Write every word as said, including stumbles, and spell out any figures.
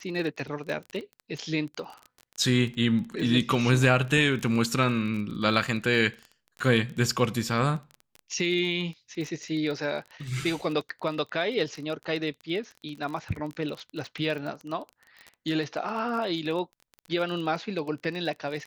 cine de terror de arte es lento. Sí, y, y, y como es de arte, te muestran a la gente ¿qué? Descortizada. Sí, sí, sí, sí, o sea, digo, cuando, cuando cae, el señor cae de pies y nada más se rompe los, las piernas, ¿no? Y él está, ah, y luego llevan un mazo y lo golpean en la cabeza